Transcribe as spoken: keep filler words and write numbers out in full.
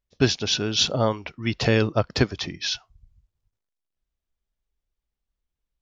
businesses and retail activities.